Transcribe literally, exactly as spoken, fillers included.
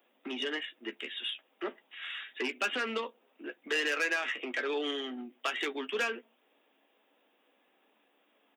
millones de pesos, ¿no? Seguís pasando, Bedel Herrera encargó un paseo cultural